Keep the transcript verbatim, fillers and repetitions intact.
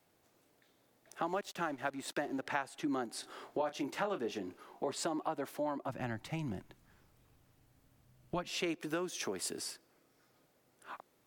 How much time have you spent in the past two months watching television or some other form of entertainment? What shaped those choices?